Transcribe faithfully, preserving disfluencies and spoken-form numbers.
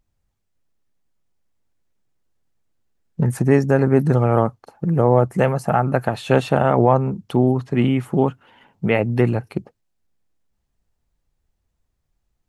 الفتيس ده اللي بيدي الغيارات، اللي هو تلاقي مثلا عندك على الشاشة واحد اتنين تلاتة اربعة، بيعدلك كده.